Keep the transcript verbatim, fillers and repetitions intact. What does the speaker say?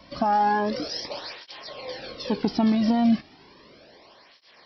Cause, but for some reason,